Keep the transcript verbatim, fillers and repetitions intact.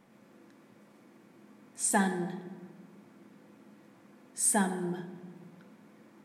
sun, sum.